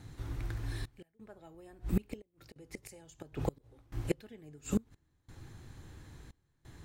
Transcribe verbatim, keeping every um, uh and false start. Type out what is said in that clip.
Larun bat gauean Mikelen urte betetzea ospatuko dugu. Etorri nahi duzu?